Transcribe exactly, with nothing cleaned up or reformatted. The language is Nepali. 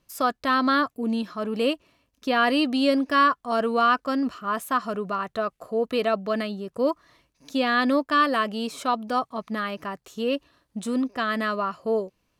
सट्टामा उनीहरूले क्यारिबियनका अरवाकन भाषाहरूबाट खोपेर बनाइएको क्यानोका लागि शब्द अपनाएका थिए जुन कानावा हो।